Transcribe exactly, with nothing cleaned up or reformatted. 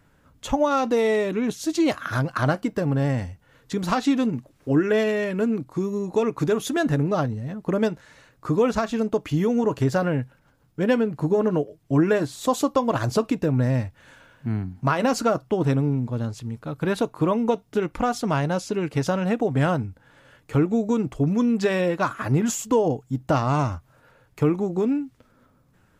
청와대를 쓰지 않, 않았기 때문에 지금 사실은 원래는 그걸 그대로 쓰면 되는 거 아니에요? 그러면 그걸 사실은 또 비용으로 계산을, 왜냐하면 그거는 원래 썼었던 걸 안 썼기 때문에 음. 마이너스가 또 되는 거지 않습니까? 그래서 그런 것들 플러스 마이너스를 계산을 해보면 결국은 돈 문제가 아닐 수도 있다. 결국은